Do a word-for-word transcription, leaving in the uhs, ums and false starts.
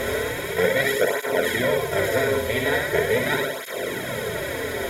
Aquesta expressió es denomina catena.